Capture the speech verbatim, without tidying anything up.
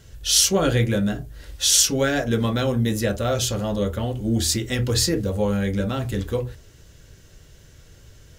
soit un règlement, soit le moment où le médiateur se rendra compte où c'est impossible d'avoir un règlement, en quel cas